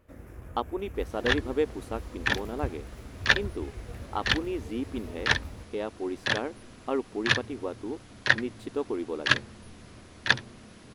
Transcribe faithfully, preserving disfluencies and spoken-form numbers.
আপুনি পেছাদাৰীভাৱে পোছাক পিন্ধিব নালাগে, কিন্তু আপুনি যি পিন্ধে সেয়া পৰিষ্কাৰ আৰু পৰিপাটি হোৱাটো নিশ্চিত কৰিব লাগে।